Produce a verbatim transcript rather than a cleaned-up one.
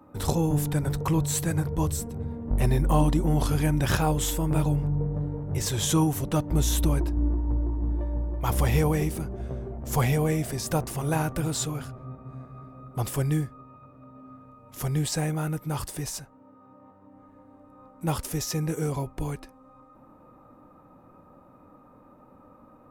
Het golft en het klotst en het botst. En in al die ongeremde chaos van waarom is er zoveel dat me stoort. Maar voor heel even, voor heel even is dat van latere zorg. Want voor nu, voor nu zijn we aan het nachtvissen. Nachtvissen in de Europoort.